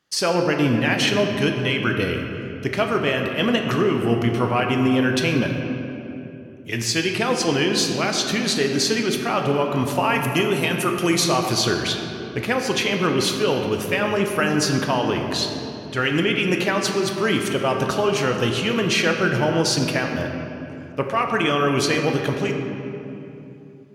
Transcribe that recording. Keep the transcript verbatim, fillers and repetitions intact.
Celebrating National Good Neighbor Day, the cover band Eminent Groove will be providing the entertainment. In City Council news, last Tuesday, the city was proud to welcome five new Hanford police officers. The council chamber was filled with family, friends, and colleagues. During the meeting, the council was briefed about the closure of the Human Shepherd homeless encampment. The property owner was able to complete